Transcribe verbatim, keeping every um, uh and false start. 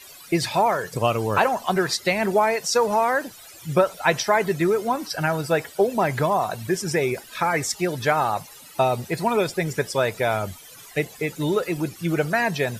is hard. It's a lot of work. I don't understand why it's so hard, but I tried to do it once, and I was like, oh my god, this is a high-skill job. Um, it's one of those things that's like, uh, it, it, it would you would imagine